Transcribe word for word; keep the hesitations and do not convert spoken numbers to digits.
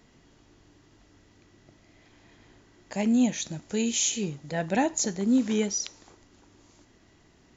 конечно поищи добраться до небес